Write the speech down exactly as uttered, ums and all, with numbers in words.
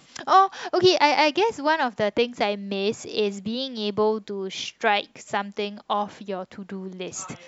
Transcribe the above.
Oh, okay. I I guess one of the things I miss is being able to strike something off your to do list